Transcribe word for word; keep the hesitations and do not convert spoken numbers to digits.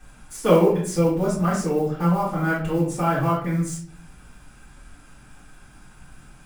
So, it's so bless my soul how often I've told Cy Hawkins